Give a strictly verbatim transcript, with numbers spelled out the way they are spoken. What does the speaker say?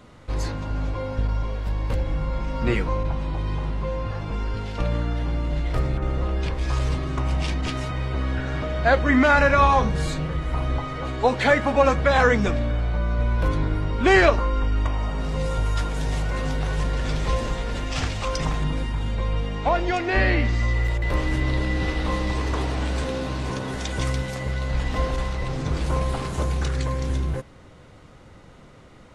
Neil. Every man at arms, or capable of bearing them. Kneel! On your knees!